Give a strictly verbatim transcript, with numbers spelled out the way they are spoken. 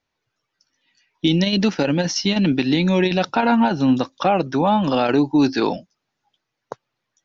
Yenna-iyi-d ufarmasyan belli ur ilaq ara ad nḍeqqer ddwa ɣer ugudu.